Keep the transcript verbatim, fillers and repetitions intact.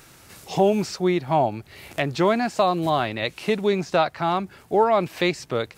Home Sweet Home, and join us online at kid wings dot com or on Facebook